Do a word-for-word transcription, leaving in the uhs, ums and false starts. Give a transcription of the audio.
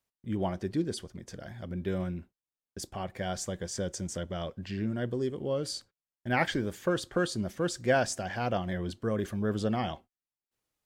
you wanted to do this with me today. I've been doing this podcast, like I said, since about June, I believe it was. And actually the first person, the first guest I had on here was Brody from Rivers of Nile.